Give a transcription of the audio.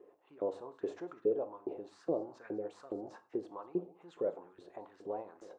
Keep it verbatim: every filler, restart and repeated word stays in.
He also distributed among his sons and their sons his money, his revenues, and his lands.